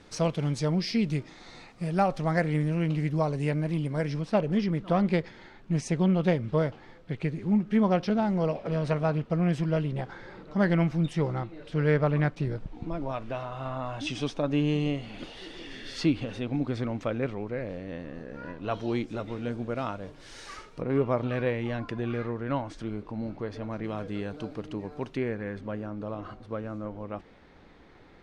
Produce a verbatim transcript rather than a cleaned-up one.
Stavolta non siamo usciti, eh, l'altro magari l'errore individuale di Iannarilli magari ci può stare, ma io ci metto anche nel secondo tempo, eh, perché un primo calcio d'angolo abbiamo salvato il pallone sulla linea. Com'è che non funziona sulle palle inattive? Ma guarda, ci sono stati... Sì, se comunque se non fai l'errore eh, la, puoi, la puoi recuperare, però io parlerei anche dell'errore nostro, che comunque siamo arrivati a tu per tu col portiere, sbagliandola, sbagliandola con Raffa.